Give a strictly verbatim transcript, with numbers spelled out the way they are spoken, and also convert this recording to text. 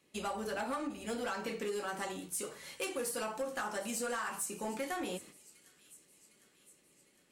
ha avuto da bambino durante il periodo natalizio, e questo l'ha portato ad isolarsi completamente